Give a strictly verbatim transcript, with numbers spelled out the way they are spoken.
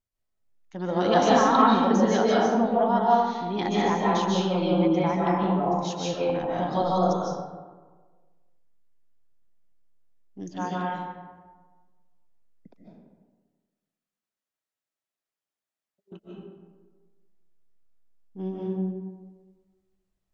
كانت غ... هي اصلا عمرها المدرسه دي اصلا طول عمرها ان هي قاسيه علينا شويه، والولاد العيال عندهم عنف شويه، فده غلط اصلا. مش عارفه. مم.